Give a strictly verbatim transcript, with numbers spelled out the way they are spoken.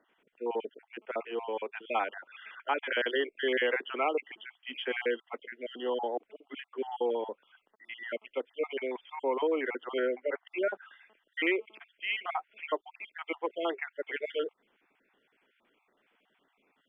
proprietario dell'area. ADER è l'ente regionale che gestisce il patrimonio pubblico di abitazioni non solo in Regione Lombardia, che gestiva fino a pochissimo tempo fa anche il patrimonio